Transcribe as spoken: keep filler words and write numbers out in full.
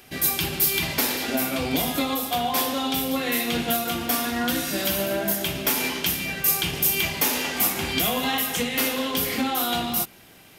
That I won't go all the way without a minor repair. I know that day will come.